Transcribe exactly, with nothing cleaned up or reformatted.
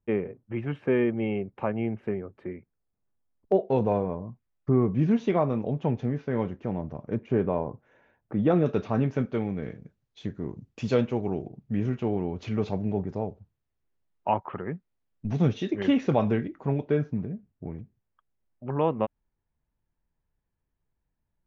예, 미술쌤이 담임쌤이었지. 어, 어, 나, 그 미술 시간은 엄청 재밌어 해가지고 기억난다. 애초에 나 그 이 학년 때 담임쌤 때문에 지금 디자인 쪽으로, 미술 쪽으로 진로 잡은 거기도 하고. 아, 그래? 무슨 씨디 예, 케이스 만들기? 그런 것도 했는데? 뭐니? 몰라, 나